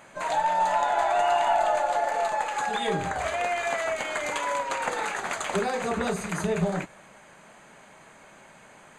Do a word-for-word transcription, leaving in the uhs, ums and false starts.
Bedankt, applaus, c'est bon.